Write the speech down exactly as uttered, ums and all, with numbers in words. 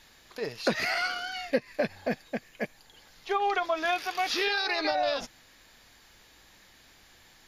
Fish. Shoot him, Elizabeth! Shoot him, Elizabeth!